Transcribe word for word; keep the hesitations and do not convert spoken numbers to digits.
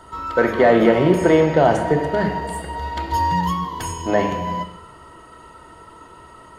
पर क्या यही प्रेम का अस्तित्व है? नहीं,